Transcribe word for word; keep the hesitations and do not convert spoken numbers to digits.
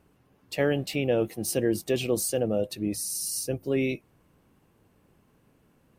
Tarantino considers digital cinema to be simply